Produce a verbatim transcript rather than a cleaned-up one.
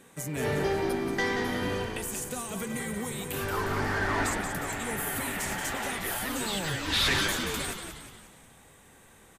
Isn't it? It's the start of a new week. So put your feet to that floor.